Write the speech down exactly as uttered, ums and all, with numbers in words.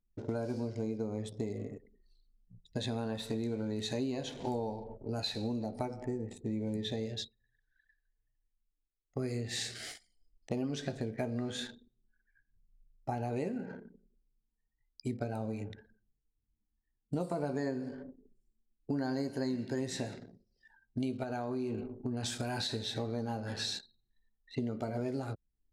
Hemos leído este, esta semana este libro de Isaías, o la segunda parte de este libro de Isaías. Pues tenemos que acercarnos para ver y para oír. No para ver una letra impresa, ni para oír unas frases ordenadas, sino para ver la